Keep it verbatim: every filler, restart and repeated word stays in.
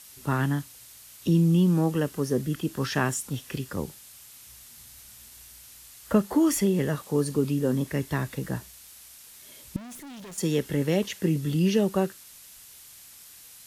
Pana in ni mogla pozabiti pošastnih krikov. Kako se je lahko zgodilo nekaj takega? Misliš, da se je preveč približal kak